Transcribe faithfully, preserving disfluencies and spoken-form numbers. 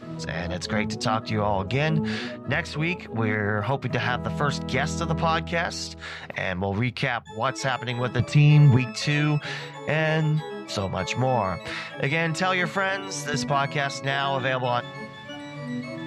And it's great to talk to you all again. Next week, we're hoping to have the first guest of the podcast, and we'll recap what's happening with the team week two and so much more. Again, tell your friends, this podcast now available on